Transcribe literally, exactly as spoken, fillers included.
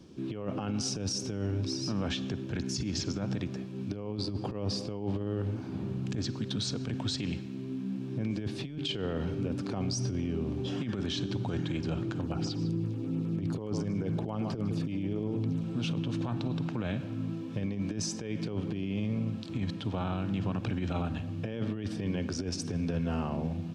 Your ancestors, вашите предци, създателите, those who crossed over, тези, които са прекусили, and the future that comes to you, и бъдещето, което идва към вас. Because in the quantum field, защото в квантовото поле, and in this state of being, и в това ниво на пребиваване, everything exists in the now.